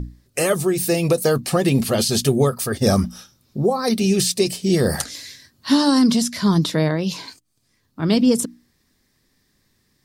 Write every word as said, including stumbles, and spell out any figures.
everything but their printing presses to work for him. Why do you stick here? Oh, I'm just contrary. Or maybe it's...